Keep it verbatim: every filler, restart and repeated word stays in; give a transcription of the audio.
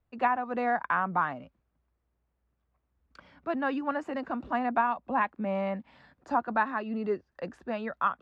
got over there, I'm buying it. But no, you want to sit and complain about black men, talk about how you need to expand your